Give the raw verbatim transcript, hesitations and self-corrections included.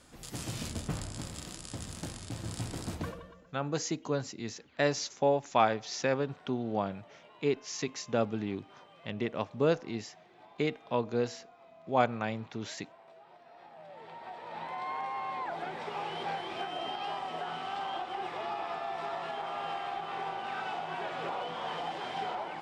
Number sequence is S four five seven two one eight six W and date of birth is eight August one nine two six.